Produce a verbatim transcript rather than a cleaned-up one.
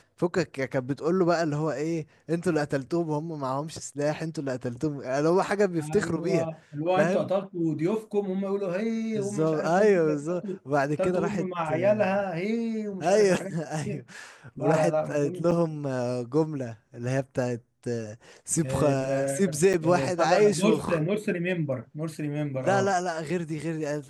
فكك، كانت بتقول له بقى اللي هو ايه، انتوا اللي قتلتوهم وهم معهمش سلاح، انتوا اللي قتلتوهم، اللي هو حاجه بيفتخروا بيها. ايوه، اللي هو انتوا فاهم. قتلتوا ضيوفكم، هم يقولوا هي، هم مش بالظبط، عارف ايه، ايوه بالظبط. قتلتوا وبعد كده قتلتوا ام راحت مع عيالها هي، ومش عارف ايوه حاجات ايوه. كتير. لا لا وراحت لا، قالت مجنون. لهم آه، جمله اللي هي بتاعت آه، سيب خ... سيب ذئب واحد بتاع ده عايش نورث وخ... نورث ريمبر نورث ريمبر لا اه. لا لا، غير دي غير دي.